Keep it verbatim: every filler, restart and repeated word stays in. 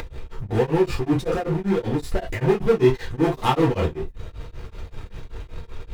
ঘন সবুজাকার ভূমির অবস্থা এমন হলে রোগ আরো বাড়বে।